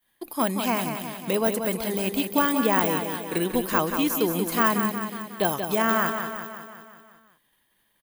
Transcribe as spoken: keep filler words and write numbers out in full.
ทุกหนแห่งไม่ว่าจะเป็นทะเลที่กว้างใหญ่หรือภูเขาที่สูงชันดอกหญ้า